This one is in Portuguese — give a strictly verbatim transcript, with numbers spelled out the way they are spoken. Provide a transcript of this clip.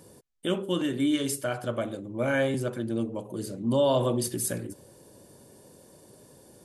Eu poderia estar trabalhando mais, aprendendo alguma coisa nova, me especializando.